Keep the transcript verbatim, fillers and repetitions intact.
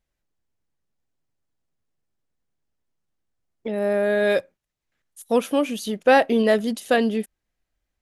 Euh, Franchement, je suis pas une avide fan du foot.